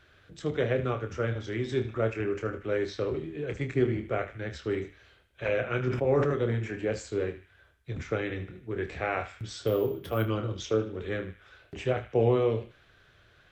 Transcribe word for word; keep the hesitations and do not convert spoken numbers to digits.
took a head knock in training, so he's in gradually return to play. So I think he'll be back next week. Uh, Andrew Porter got injured yesterday in training with a calf, so timeline uncertain with him. Jack Boyle